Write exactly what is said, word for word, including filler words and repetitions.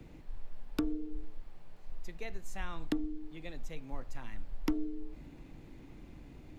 To get the sound, you're gonna take more time.